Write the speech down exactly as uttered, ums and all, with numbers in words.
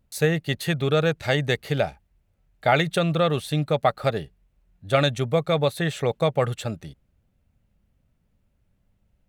ସେ କିଛି ଦୂରରେ ଥାଇ ଦେଖିଲା, କାଳିଚନ୍ଦ୍ର ଋଷିଙ୍କ ପାଖରେ, ଜଣେ ଯୁବକ ବସି ଶ୍ଳୋକ ପଢୁଛନ୍ତି ।